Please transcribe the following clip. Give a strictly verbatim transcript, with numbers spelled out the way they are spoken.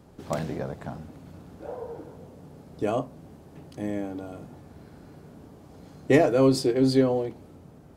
playing together come. Yeah, and uh, yeah, that was it was the only